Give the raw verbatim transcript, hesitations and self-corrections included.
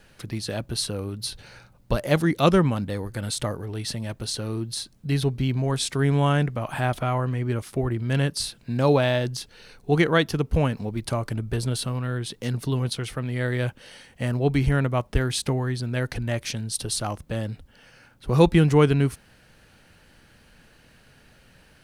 for these episodes. But every other Monday, we're going to start releasing episodes. These will be more streamlined, about half hour, maybe to forty minutes, no ads. We'll get right to the point. We'll be talking to business owners, influencers from the area, and we'll be hearing about their stories and their connections to South Bend. So I hope you enjoy the new